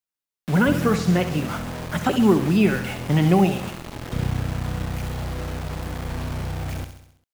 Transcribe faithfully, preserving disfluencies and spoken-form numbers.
When I first met you, I thought you were weird and annoying.